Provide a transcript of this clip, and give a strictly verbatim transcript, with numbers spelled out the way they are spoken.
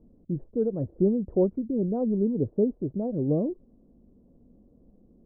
You stirred up my feelings, tortured me, and now you leave me to face this night alone?